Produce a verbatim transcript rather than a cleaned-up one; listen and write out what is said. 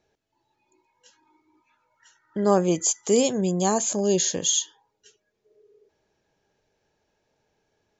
Но ведь ты меня слышишь